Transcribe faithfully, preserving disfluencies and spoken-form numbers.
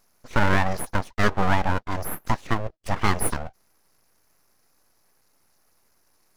Photos of Operator and Stefan Johansson.